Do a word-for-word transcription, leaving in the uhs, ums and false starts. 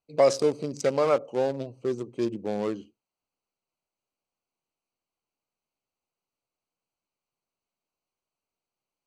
Passou o fim de semana como? Fez o que de bom hoje?